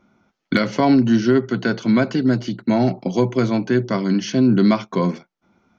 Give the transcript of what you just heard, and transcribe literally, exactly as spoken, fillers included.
La forme du jeu peut être mathématiquement représentée par une chaîne de Markov.